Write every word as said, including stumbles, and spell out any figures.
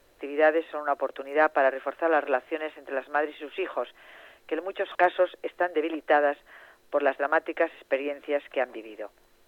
actividades son una oportunidad para reforzar las relaciones entre las madres y sus hijos, que en muchos casos están debilitadas por las dramáticas experiencias que han vivido.